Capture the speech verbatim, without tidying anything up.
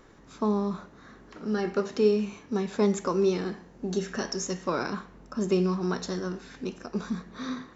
for my birthday my friends got me a gift card to Sephora cause they know how much I love makeup